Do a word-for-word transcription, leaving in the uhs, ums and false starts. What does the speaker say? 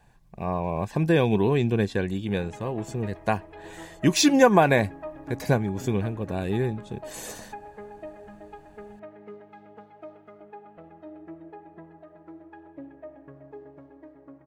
어, 삼 대 영으로 인도네시아를 이기면서 우승을 했다. 육십 년 만에 베트남이 우승을 한 거다. 이건 좀...